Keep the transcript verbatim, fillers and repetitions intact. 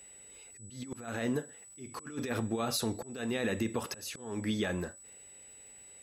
Billaud Varenne et Collot d'Herbois sont condamnés à la déportation en Guyane.